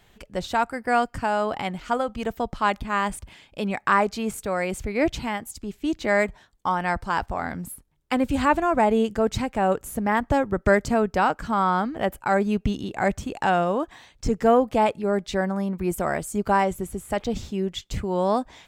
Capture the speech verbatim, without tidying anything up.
the Chakra Girl Co. and Hello Beautiful podcast in your I G stories for your chance to be featured on our platforms. And if you haven't already, go check out samantha ruberto dot com, that's R U B E R T O, to go get your journaling resource. You guys, this is such a huge tool